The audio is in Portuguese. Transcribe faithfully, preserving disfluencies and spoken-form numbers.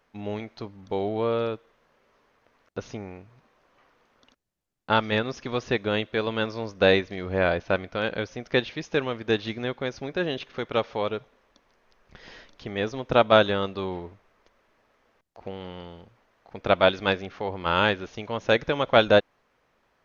muito boa, assim, a menos que você ganhe pelo menos uns dez mil reais, sabe? Então eu, eu sinto que é difícil ter uma vida digna e eu conheço muita gente que foi pra fora que mesmo trabalhando com, com trabalhos mais informais, assim, consegue ter uma qualidade